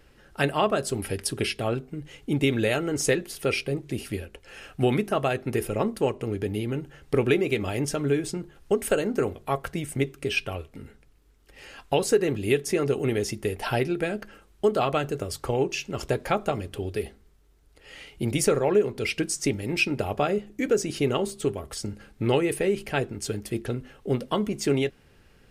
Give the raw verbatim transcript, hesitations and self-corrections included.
Ein Arbeitsumfeld zu gestalten, in dem Lernen selbstverständlich wird, wo Mitarbeitende Verantwortung übernehmen, Probleme gemeinsam lösen und Veränderung aktiv mitgestalten. Außerdem lehrt sie an der Universität Heidelberg und arbeitet als Coach nach der Kata-Methode. In dieser Rolle unterstützt sie Menschen dabei, über sich hinauszuwachsen, neue Fähigkeiten zu entwickeln und ambitioniert